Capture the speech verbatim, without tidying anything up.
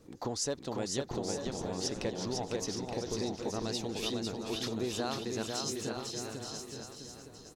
concept, on va dire, pour ces quatre jours, en fait, c'est de vous proposer une programmation de films autour des arts, des artistes.